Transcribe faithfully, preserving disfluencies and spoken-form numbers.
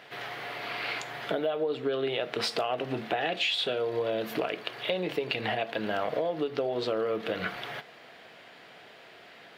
And that was really at the start of the batch, so uh, it's like anything can happen now. All the doors are open.